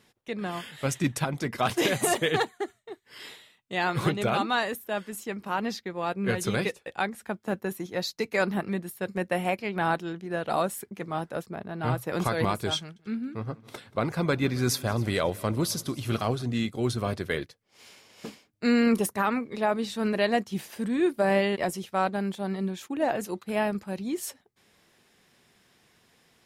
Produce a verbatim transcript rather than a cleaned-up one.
Genau. Was die Tante gerade erzählt. Ja, meine Mama ist da ein bisschen panisch geworden, ja, weil die Recht. Angst gehabt hat, dass ich ersticke und hat mir das dann mit der Häkelnadel wieder rausgemacht aus meiner Nase ja, und pragmatisch. Solche Sachen. Mhm. Wann kam bei dir dieses Fernweh auf? Wann wusstest du, ich will raus in die große, weite Welt? Das kam, glaube ich, schon relativ früh, weil also ich war dann schon in der Schule als Au-pair in Paris.